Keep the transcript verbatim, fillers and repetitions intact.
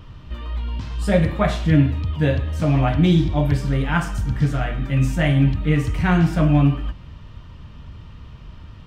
So the question that someone like me obviously asks, because I'm insane, is can someone